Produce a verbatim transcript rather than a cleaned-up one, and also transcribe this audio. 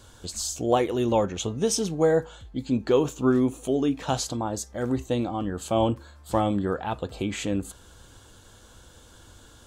It's slightly larger. So this is where you can go through, fully customize everything on your phone from your application.